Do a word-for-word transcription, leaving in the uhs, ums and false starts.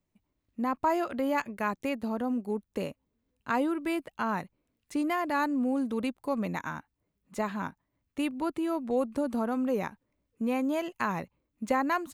ᱱᱟᱯᱟᱭᱚᱜ ᱨᱮᱭᱟᱜ ᱜᱟᱛᱮ ᱫᱷᱚᱨᱚᱢ ᱜᱩᱴᱛᱮ ᱟᱭᱩᱨᱵᱮᱫ ᱟᱨ ᱪᱤᱱᱟ ᱨᱟᱱ ᱢᱩᱞ ᱫᱩᱨᱤᱵ ᱠᱚ ᱢᱮᱱᱟᱜᱼᱟ, ᱡᱟᱦᱟᱸ ᱛᱤᱵᱵᱚᱛᱤᱭᱚ ᱵᱳᱣᱫᱽᱫᱷᱚ ᱫᱷᱚᱨᱚᱢ ᱨᱮᱭᱟᱜ ᱧᱮᱧᱮᱞ ᱟᱨ ᱡᱟᱱᱟᱢ